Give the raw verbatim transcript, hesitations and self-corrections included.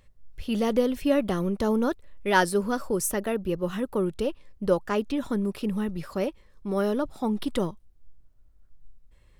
ফিলাডেলফিয়াৰ ডাউনটাউনত ৰাজহুৱা শৌচাগাৰ ব্যৱহাৰ কৰোঁতে ডকাইতিৰ সন্মুখীন হোৱাৰ বিষয়ে মই অলপ শংকিত।